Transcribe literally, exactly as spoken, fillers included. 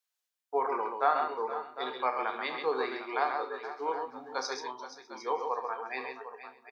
Por lo tanto, el Parlamento de Irlanda del Sur nunca se constituyó formalmente.